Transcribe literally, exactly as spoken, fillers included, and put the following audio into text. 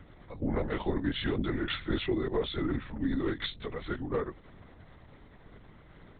una mejor visión del exceso de base del fluido extracelular.